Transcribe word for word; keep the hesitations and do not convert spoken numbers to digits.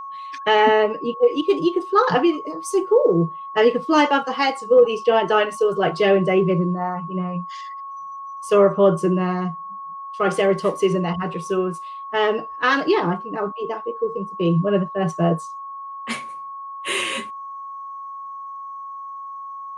Um, you could you could you could fly. I mean, it was so cool. Uh, you could fly above the heads of all these giant dinosaurs like Joe and David and their, you know, sauropods and their triceratopses and their hadrosaurs. Um, and yeah, I think that would be that'd be a cool thing to be one of the first birds.